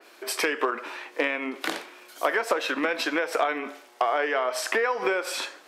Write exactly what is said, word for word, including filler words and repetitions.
It's tapered, and I guess I should mention this. I'm I uh, scaled this